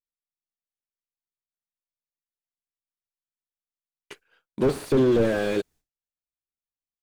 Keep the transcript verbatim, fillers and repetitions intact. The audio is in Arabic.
بص ال-